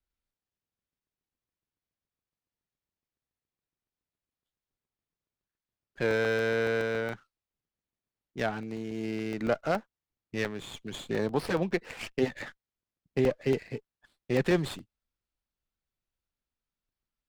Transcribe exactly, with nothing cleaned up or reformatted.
آه يعني لا، هي مش مش يعني، بص هي ممكن، هي هي هي, هي, هي تمشي.